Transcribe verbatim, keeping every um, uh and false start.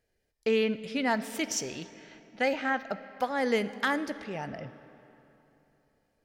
In Hunan City, they have a violin and a piano.